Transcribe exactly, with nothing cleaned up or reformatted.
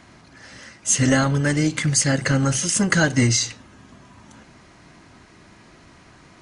Selamünaleyküm Serkan, nasılsın kardeş?